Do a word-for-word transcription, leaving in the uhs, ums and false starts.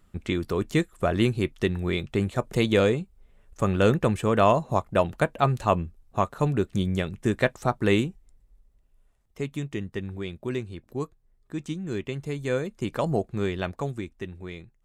triệu tổ chức và liên hiệp tình nguyện trên khắp thế giới. Phần lớn trong số đó hoạt động cách âm thầm hoặc không được nhìn nhận tư cách pháp lý. Theo chương trình tình nguyện của Liên Hiệp Quốc, cứ chín người trên thế giới thì có một người làm công việc tình nguyện.